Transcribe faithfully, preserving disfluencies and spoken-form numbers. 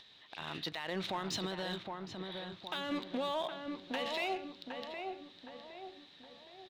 Um, did that inform some of the? Inform some of the? Um, well, um, well, I think. I think. I think.